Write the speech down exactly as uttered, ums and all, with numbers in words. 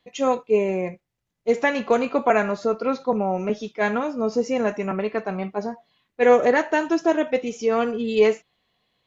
hecho que es tan icónico para nosotros como mexicanos, no sé si en Latinoamérica también pasa, pero era tanto esta repetición y es